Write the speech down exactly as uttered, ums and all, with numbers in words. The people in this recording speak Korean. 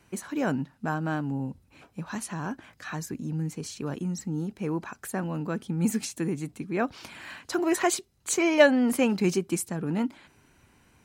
설현, 마마무의 화사, 가수 이문세 씨와 인순이, 배우 박상원과 김미숙 씨도 돼지띠고요. 천구백사십칠 년생 돼지띠 스타로는